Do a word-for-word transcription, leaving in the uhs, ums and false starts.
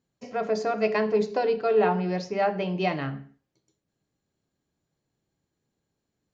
Es profesor de canto histórico en la Universidad de Indiana.